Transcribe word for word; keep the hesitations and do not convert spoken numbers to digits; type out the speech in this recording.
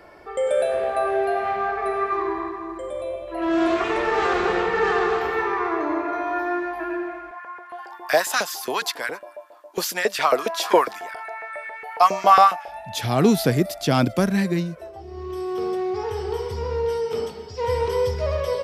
ऐसा सोचकर उसने झाड़ू छोड़ दिया। अम्मा झाड़ू सहित चांद पर रह गई।